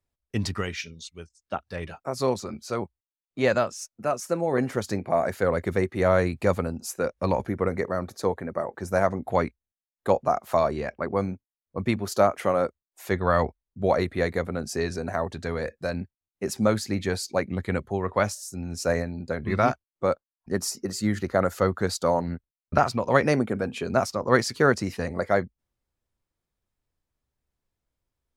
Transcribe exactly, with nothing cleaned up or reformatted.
integrations with that data. That's awesome. So yeah, that's that's the more interesting part, I feel like, of A P I governance that a lot of people don't get around to talking about because they haven't quite got that far yet. Like when when people start trying to figure out what A P I governance is and how to do it, then it's mostly just like looking at pull requests and saying, don't do mm-hmm. that. But it's it's usually kind of focused on, that's not the right naming convention. That's not the right security thing. Like I